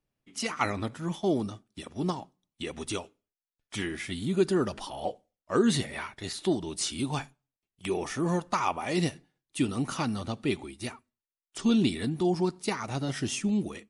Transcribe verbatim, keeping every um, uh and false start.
架上他之后呢，也不闹也不叫，只是一个劲儿的跑，而且呀，这速度奇快，有时候大白天就能看到他被鬼架。村里人都说架他的是凶鬼，